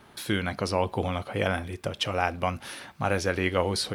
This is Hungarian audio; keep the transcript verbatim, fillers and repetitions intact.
főnek az alkoholnak a jelenléte a családban. Már ez elég ahhoz,